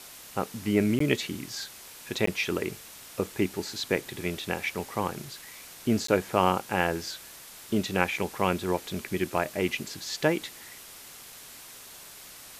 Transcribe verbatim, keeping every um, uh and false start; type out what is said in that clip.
uh, the immunities, potentially, of people suspected of international crimes, insofar as international crimes are often committed by agents of state,